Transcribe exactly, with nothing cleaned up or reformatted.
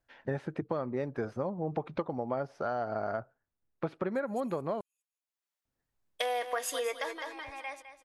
en este tipo de ambientes, ¿no? Un poquito como más, ah, pues primer mundo, ¿no? Eh, pues sí, de todas maneras,